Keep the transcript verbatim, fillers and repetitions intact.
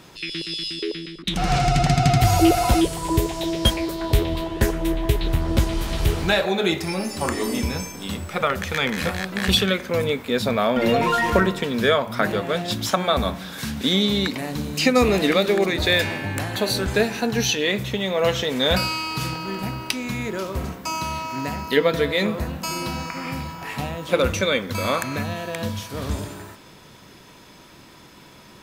네, 오늘의 이 팀은 바로 여기 있는 이 페달 튜너입니다. 피씨 일렉트로닉에서 나온 폴리튠인데요. 가격은 십삼만 원. 이 튜너는 일반적으로 이제 쳤을 때 한 줄씩 튜닝을 할 수 있는 일반적인 페달 튜너입니다.